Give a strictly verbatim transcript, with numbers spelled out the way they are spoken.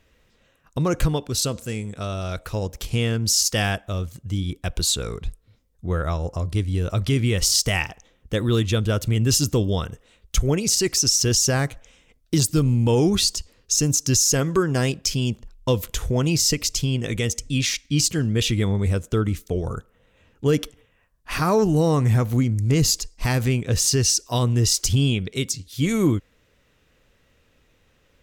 I'm going to come up with something uh, called Cam's stat of the episode, where I'll I'll give you I'll give you a stat that really jumped out to me, and this is the one. twenty-six assists, Zach, is the most since December nineteenth of twenty sixteen against East, Eastern Michigan when we had thirty-four. Like, how long have we missed having assists on this team? It's huge.